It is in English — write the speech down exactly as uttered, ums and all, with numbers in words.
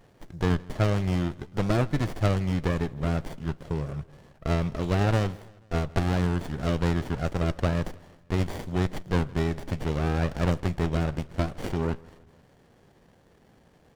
they're telling you, the market is telling you that it wants your corn. Um, a lot of uh, buyers, your elevators, your ethanol plants, they've switched their bids to July. I don't think they want to be caught short